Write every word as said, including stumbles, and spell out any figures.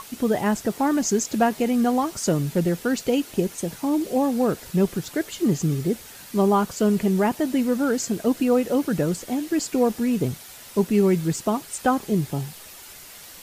People to ask a pharmacist about getting naloxone for their first aid kits at home or work. No prescription is needed. Naloxone can rapidly reverse an opioid overdose and restore breathing. opioid response dot info